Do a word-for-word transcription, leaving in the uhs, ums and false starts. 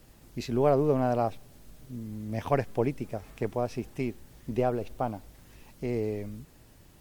y sin lugar a duda una de las mejores políticas que pueda existir de habla hispana. Eh,